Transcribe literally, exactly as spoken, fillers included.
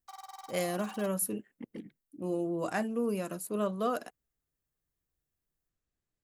آه، راح لرسول وقال له: يا رسول الله،